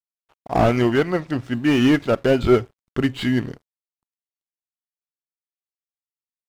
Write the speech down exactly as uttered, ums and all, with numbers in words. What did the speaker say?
А неуверенности в себе есть, опять же, причины.